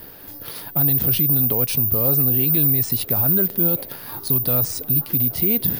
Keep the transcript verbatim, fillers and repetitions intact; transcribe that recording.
an den verschiedenen deutschen Börsen regelmäßig gehandelt wird, sodass Liquidität